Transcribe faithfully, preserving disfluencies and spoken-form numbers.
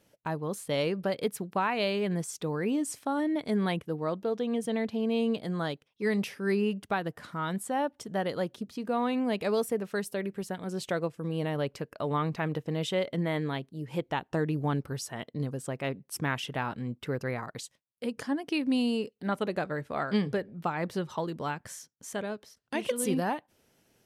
I will say, but it's Y A and the story is fun and like the world building is entertaining and like you're intrigued by the concept that it like keeps you going. Like I will say the first thirty percent was a struggle for me and I like took a long time to finish it. And then like you hit that thirty-one percent and it was like I smashed it out in two or three hours. It kind of gave me, not that I got very far, mm. but vibes of Holly Black's setups. Usually. I could see that.